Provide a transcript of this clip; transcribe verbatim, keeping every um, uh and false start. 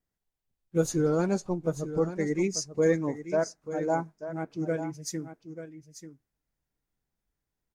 Los ciudadanos con pasaporte gris pueden optar a la naturalización.